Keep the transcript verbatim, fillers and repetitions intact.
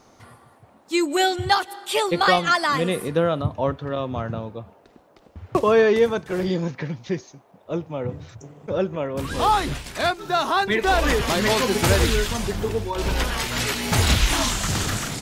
You will not kill my allies. मैंने इधर आना और थोड़ा मारना होगा। ओए ये मत करो ये मत करो प्लीज। अल्ट मारो अल्ट मारो अल्ट मारो। I am the hunter. My ult is ready। Bittu को बॉल बना।